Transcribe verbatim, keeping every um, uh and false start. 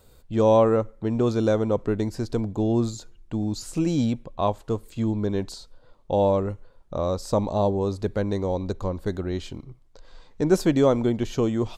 your Windows eleven operating system goes to sleep after few minutes or uh, some hours depending on the configuration. In this video, I'm going to show you